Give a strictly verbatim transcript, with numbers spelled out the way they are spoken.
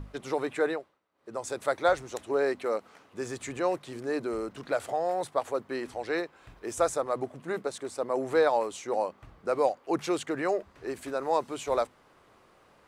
J'ai toujours vécu à Lyon. Et dans cette fac-là, je me suis retrouvé avec euh, des étudiants qui venaient de toute la France, parfois de pays étrangers. Et ça, ça m'a beaucoup plu parce que ça m'a ouvert sur euh, d'abord autre chose que Lyon et finalement un peu sur la